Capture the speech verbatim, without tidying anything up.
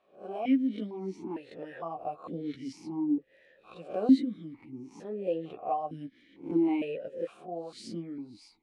In the dawn's light my harper called his song, but of those who hearkened, some named it rather the Lay of the Four Sorrows.